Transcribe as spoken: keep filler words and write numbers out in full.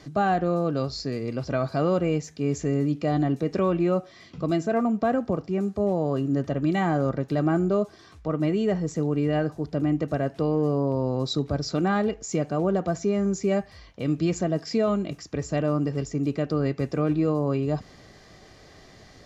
paro, los, eh, los trabajadores que se dedican al petróleo comenzaron un paro por tiempo indeterminado, reclamando por medidas de seguridad justamente para todo su personal. Se acabó la paciencia, empieza la acción, expresaron desde el Sindicato de Petróleo y Gas